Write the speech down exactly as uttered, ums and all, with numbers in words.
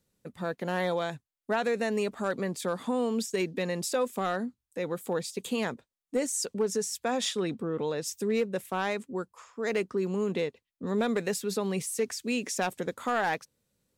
a park in Iowa. Rather than the apartments or homes they'd been in so far, they were forced to camp. This was especially brutal as three of the five were critically wounded. Remember, this was only six weeks after the car accident.